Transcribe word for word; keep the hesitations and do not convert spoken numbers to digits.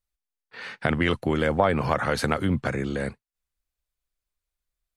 Hän vilkuilee vainoharhaisena ympärilleen.